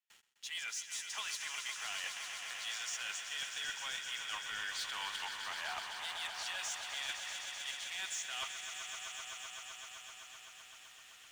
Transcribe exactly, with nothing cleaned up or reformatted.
Jesus, tell these people to be quiet. Jesus says, if they are quiet, even the very stones will cry out. You just can't, you can't stop